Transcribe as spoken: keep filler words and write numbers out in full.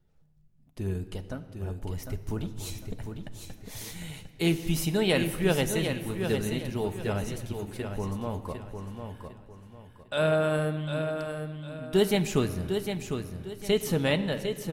de Catin, de, voilà, pour rester poli. poli. Et puis sinon, il y a le flux R S S, vous pouvez vous abonner toujours au flux R S S qui fonctionne pour le moment encore. Euh, euh, deuxième chose, deuxième chose, cette semaine, cette semaine